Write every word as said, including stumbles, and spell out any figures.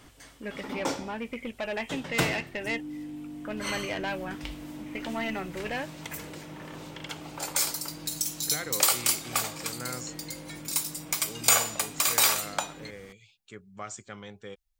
lo que sería más difícil para la gente acceder con normalidad al agua, así como en Honduras. Claro, y, y mencionas una industria eh, que básicamente